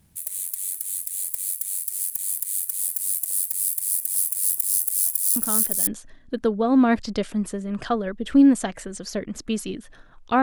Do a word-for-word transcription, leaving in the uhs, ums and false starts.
Confidence that the well-marked differences in color between the sexes of certain species